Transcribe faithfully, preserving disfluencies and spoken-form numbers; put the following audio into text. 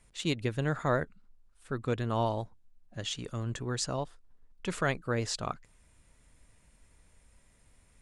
She had given her heart, for good and all, as she owned to herself, to Frank Greystock.